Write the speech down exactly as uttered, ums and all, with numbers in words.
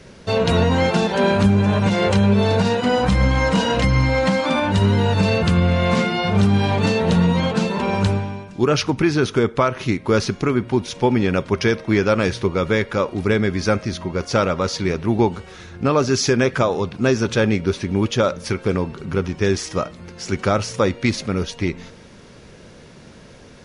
U Raško-Prizrenskoj eparhiji, koja se prvi put spominje na početku jedanaestog veka u vreme vizantijskog cara Vasilija drugog, nalaze se neka od najznačajnijih dostignuća crkvenog graditeljstva, slikarstva i pismenosti